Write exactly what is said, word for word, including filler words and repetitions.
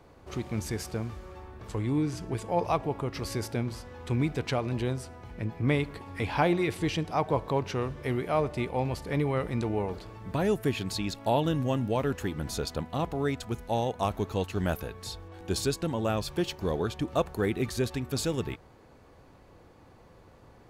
treatment system for use with all aquaculture systems to meet the challenges and make a highly efficient aquaculture a reality almost anywhere in the world. BioFisciency's all-in-one water treatment system operates with all aquaculture methods. The system allows fish growers to upgrade existing facilities.